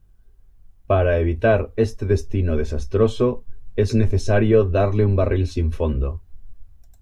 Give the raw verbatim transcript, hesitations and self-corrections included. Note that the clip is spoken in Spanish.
Para evitar este destino desastroso, es necesario darle un barril sin fondo.